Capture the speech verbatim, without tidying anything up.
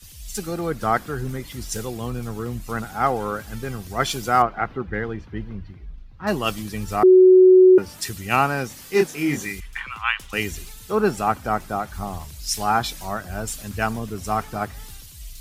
to go to a doctor who makes you sit alone in a room for an hour and then rushes out after barely speaking to you. I love using ZocDoc because, to be honest, it's easy and I'm lazy. Go to ZocDoc dot com slash R S and download the ZocDoc